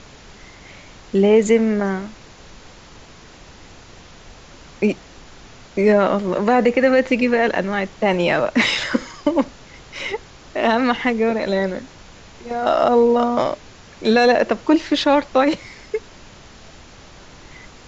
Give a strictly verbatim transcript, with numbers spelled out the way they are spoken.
لازم. ي- يا الله، بعد كده بقى تيجي بقى الانواع التانية بقى. اهم حاجة ورق العنب. يا الله. لا لا، طب كل فشار طيب.